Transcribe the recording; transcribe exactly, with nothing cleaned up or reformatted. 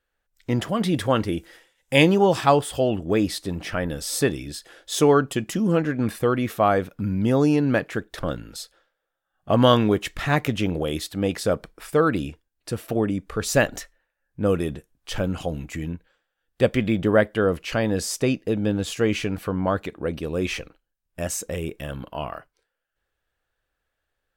In twenty twenty, annual household waste in China's cities soared to two hundred thirty-five million metric tons, among which packaging waste makes up thirty to forty percent, noted Chen Hongjun, Deputy Director of China's State Administration for Market Regulation, S A M R.